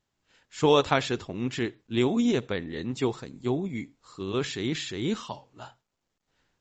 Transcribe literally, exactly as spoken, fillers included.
说他是同志，刘烨本人就很忧郁，和谁谁好了。